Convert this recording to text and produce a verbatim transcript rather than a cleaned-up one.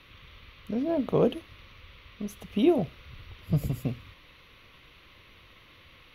Isn't that good? What's the peel?